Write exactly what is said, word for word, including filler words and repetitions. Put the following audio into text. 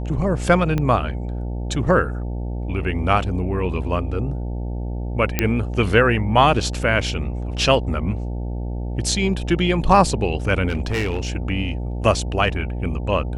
To her feminine mind, to her, living not in the world of London, but in the very modest fashion of Cheltenham, it seemed to be impossible that an entail should be thus blighted in the bud.